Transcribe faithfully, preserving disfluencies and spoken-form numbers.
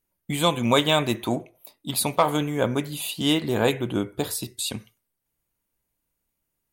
Usant du moyen des taux, ils sont parvenus à modifier les règles de perception.